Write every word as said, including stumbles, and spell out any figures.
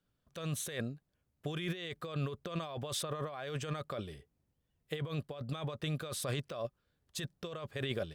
ତନ୍‌ସେନ୍ ପୁରୀରେ ଏକ ନୂତନ ଅବସରର ଆୟୋଜନ କଲେ ଏବଂ ପଦ୍ମାବତୀଙ୍କ ସହିତ ଚିତ୍ତୋର ଫେରିଗଲେ ।